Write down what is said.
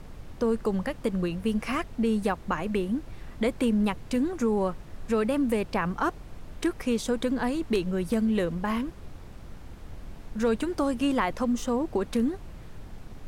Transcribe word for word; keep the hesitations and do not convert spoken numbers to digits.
Tôi cùng các tình nguyện viên khác đi dọc bãi biển để tìm nhặt trứng rùa, rồi đem về trạm ấp trước khi số trứng ấy bị người dân lượm bán. Rồi chúng tôi ghi lại thông số của trứng.